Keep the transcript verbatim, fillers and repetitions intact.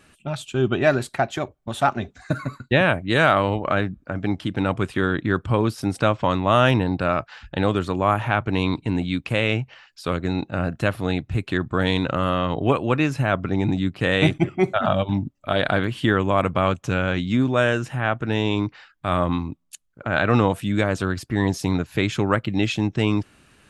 That's true. But yeah, let's catch up. What's happening? Yeah, yeah. Oh, I I've been keeping up with your your posts and stuff online, and uh, I know there's a lot happening in the U K, so I can uh, definitely pick your brain. Uh, what what is happening in the U K? um, I, I hear a lot about uh, U L E Z happening. Um, I don't know if you guys are experiencing the facial recognition thing.